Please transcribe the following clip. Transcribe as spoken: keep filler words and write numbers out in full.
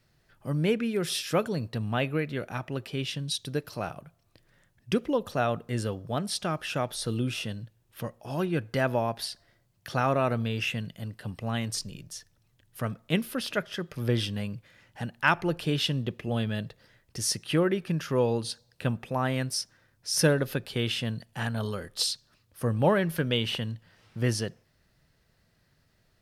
Or maybe you're struggling to migrate your applications to the cloud. Duplo Cloud is a one-stop shop solution for all your DevOps, cloud automation, and compliance needs. From infrastructure provisioning and application deployment to security controls, compliance, certification, and alerts. For more information, visit